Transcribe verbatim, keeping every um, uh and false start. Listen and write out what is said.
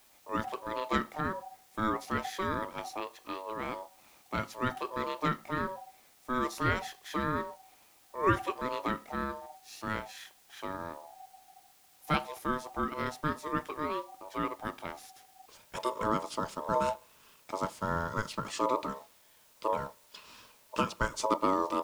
rocket money dot com forward slash Sean, S H A U N. That's rocket money dot com forward slash Sean. rocket money dot com slash Sean. Thank you for supporting our sponsor, Rocket Money. Enjoy the podcast. I didn't know how to try for money, because I thought that's what I should have done. You know, gets back to the building.